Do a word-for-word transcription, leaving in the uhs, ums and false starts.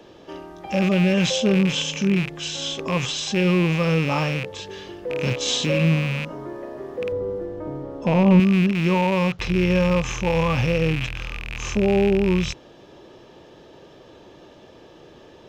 evanescent streaks of silver light that sing. On your clear forehead falls